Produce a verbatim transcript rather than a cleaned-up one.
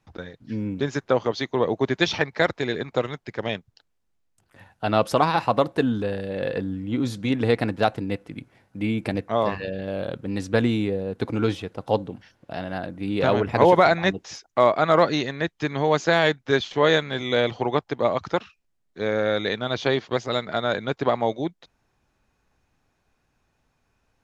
امم ميتين وستة وخمسين كيلو بايت، وكنت تشحن كارت للانترنت كمان. انا بصراحه حضرت اليو اس بي اللي هي كانت بتاعه النت دي. دي كانت اه آه، بالنسبه لي آه، تكنولوجيا تقدم. انا دي تمام. اول حاجه هو بقى شفتها على النت، النت. اه انا رايي النت ان هو ساعد شويه ان ال- الخروجات تبقى اكتر. آه، لان انا شايف مثلا انا النت بقى موجود